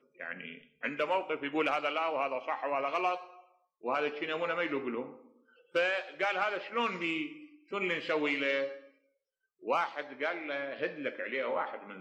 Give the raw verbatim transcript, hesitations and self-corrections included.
يعني عنده موقف يقول هذا لا وهذا صح وهذا غلط وهذا الشيء نمونه ما يلوق لهم. فقال هذا شلون بي شلون اللي نسوي له؟ واحد قال له هد لك عليه واحد من